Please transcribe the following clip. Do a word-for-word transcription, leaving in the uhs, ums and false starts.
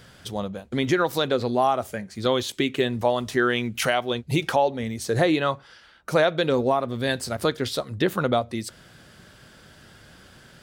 one event. I mean, General Flynn does a lot of things. He's always speaking, volunteering, traveling. He called me and he said, hey, you know, Clay, I've been to a lot of events and I feel like there's something different about these.